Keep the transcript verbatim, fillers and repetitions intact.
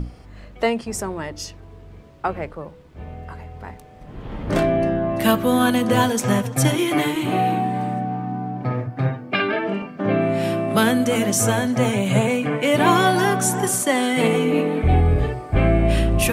Thank you so much. Okay, cool. Okay, bye. Couple hundred dollars left to your name. Monday to Sunday, hey, it all looks the same.